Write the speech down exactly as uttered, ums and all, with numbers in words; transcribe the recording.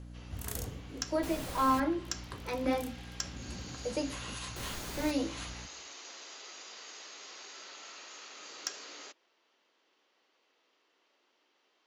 put it on, and then it's like three.